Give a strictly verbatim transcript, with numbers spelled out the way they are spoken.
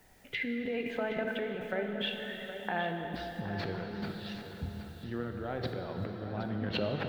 Two dates lined up during the fringe, and... You were in a dry spell, but you're lining yourself?